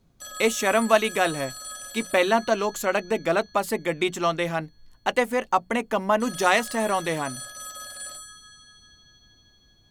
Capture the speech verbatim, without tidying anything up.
ਇਹ ਸ਼ਰਮ ਵਾਲੀ ਗੱਲ ਹੈ ਕਿ ਪਹਿਲਾਂ ਤਾਂ ਲੋਕ ਸੜਕ ਦੇ ਗਲਤ ਪਾਸੇ ਗੱਡੀ ਚਲਾਉਂਦੇ ਹਨ ਅਤੇ ਫਿਰ ਆਪਣੇ ਕੰਮਾਂ ਨੂੰ ਜਾਇਜ਼ ਠਹਿਰਾਉਂਦੇ ਹਨ।